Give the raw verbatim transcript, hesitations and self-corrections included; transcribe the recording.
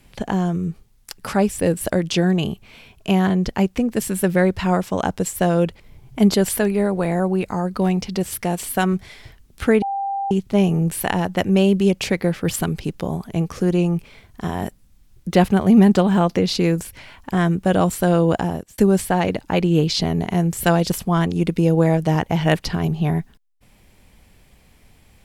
um, crisis or journey. And I think this is a very powerful episode. And just so you're aware, we are going to discuss some pretty things uh, that may be a trigger for some people, including uh, definitely mental health issues, um, but also uh, suicide ideation. And so I just want you to be aware of that ahead of time here.